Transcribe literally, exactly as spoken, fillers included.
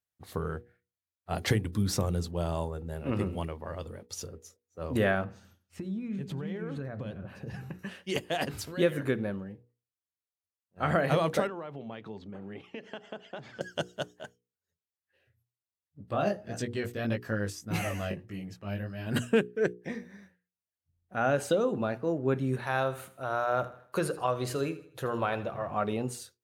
for uh, Train to Busan as well, and then I mm-hmm. think one of our other episodes. So yeah, so you it's rare, you but yeah, it's rare. You have a good memory. All right, I'm, I'm trying to rival Michael's memory. But it's a gift and a curse, not unlike being Spider-Man. uh, so, Michael, what do you have? Because uh, obviously, to remind our audience,